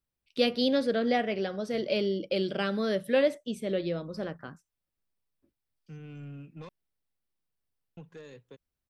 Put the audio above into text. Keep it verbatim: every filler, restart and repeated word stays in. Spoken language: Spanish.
que aquí nosotros le arreglamos el, el, el ramo de flores y se lo llevamos a la casa. Mm, no ustedes, pero